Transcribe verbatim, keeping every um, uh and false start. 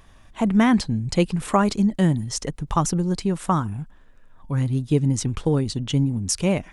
Had Manton taken fright in earnest at the possibility of fire, or had he given his employees a genuine scare?